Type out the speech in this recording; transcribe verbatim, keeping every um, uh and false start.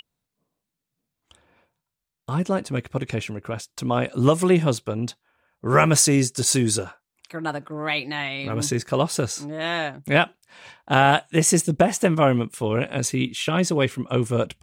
I'd like to make a publication request to my lovely husband, Ramesses de Souza. Another great name. Ramesses Colossus. Yeah. Yeah. Uh, this is the best environment for it, as he shies away from overt